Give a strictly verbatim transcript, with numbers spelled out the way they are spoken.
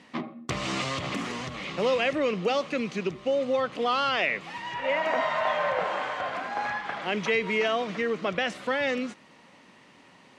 Hello, everyone. Welcome to the Bulwark Live. Yeah. I'm J V L, here with my best friends.